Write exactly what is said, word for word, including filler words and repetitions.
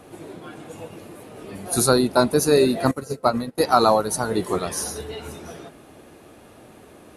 Sus habitantes se dedican principalmente a labores agrícolas.